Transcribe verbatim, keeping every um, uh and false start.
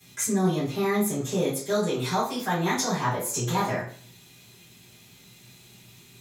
six million parents and kids building healthy financial habits together.